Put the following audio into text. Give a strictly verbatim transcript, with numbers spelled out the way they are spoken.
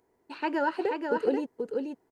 حاجه واحده حاجه وتقولي وتقولي